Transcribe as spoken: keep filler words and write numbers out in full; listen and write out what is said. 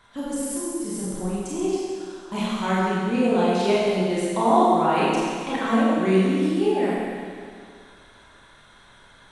I was so disappointed. I hardly realize yet that it is all right, and I am really here.